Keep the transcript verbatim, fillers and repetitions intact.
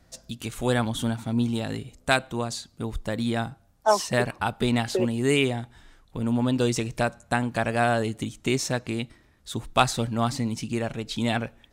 y que fuéramos una familia de estatuas. Me gustaría oh, ser sí. apenas sí. una idea. O en un momento dice que está tan cargada de tristeza que sus pasos no hacen ni siquiera rechinar